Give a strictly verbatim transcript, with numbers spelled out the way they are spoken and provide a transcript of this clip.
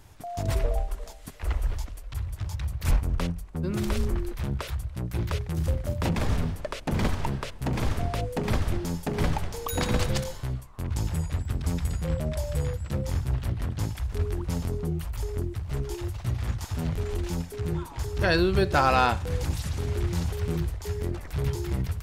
看是不是被打了？